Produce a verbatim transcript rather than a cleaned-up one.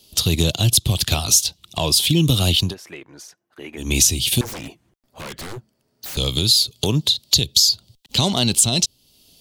Beiträge als Podcast aus vielen Bereichen des Lebens regelmäßig für Sie. Heute Service und Tipps. Kaum eine Zeit